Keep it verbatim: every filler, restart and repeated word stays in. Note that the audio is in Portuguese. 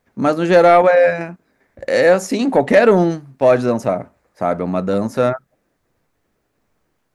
Mas no geral é, é assim, qualquer um pode dançar, sabe? É uma dança.